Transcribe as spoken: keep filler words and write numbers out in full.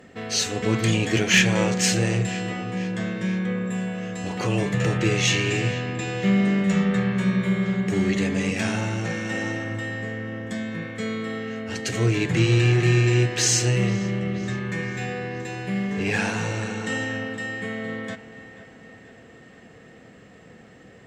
Svobodní grošáci okolo poběží, půjdeme já a tvoji bílí psy, já.